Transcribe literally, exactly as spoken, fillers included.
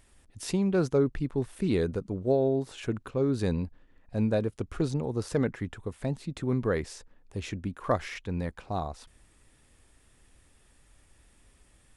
It seemed as though people feared that the walls should close in, and that if the prison or the cemetery took a fancy to embrace, they should be crushed in their clasp.